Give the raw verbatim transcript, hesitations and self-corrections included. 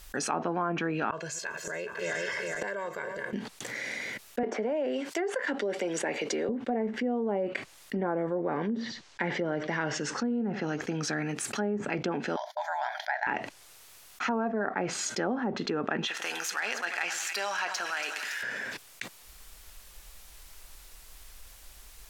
all the laundry, all the stuff, right? Yeah, yeah, that all got done. But today, there's a couple of things I could do, but I feel like not overwhelmed. I feel like the house is clean. I feel like things are in its place. I don't feel overwhelmed by that. However, I still had to do a bunch of things, right? Like I still had to like